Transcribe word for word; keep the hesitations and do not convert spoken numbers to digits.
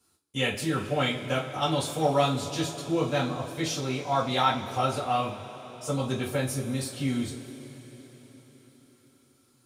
Yeah, to your point, that on those four runs, just two of them officially R B I because of some of the defensive miscues